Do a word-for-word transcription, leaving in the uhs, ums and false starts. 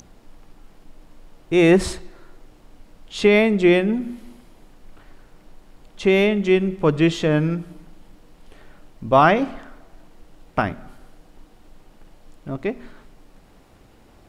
is change in change in position by time. Okay,